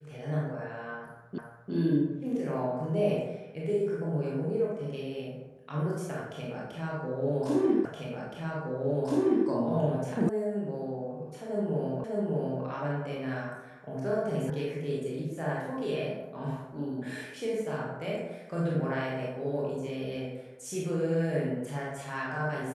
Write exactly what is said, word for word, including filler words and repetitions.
대단한 거야. 음. 힘들어. 근데 애들이 그거 뭐 영웅이라고 되게 아무렇지도 않게 막 이렇게 하고 그러니까. 이렇게 막 이렇게 하고 어 그러니까. 차는 뭐 차는 뭐 차는 뭐 아반떼나 어 소나타 이상 게 그게 이제 입사 초기에 어 음. 신입사원 때 그건 좀 몰아야 되고 이제 집은 자 자가가 있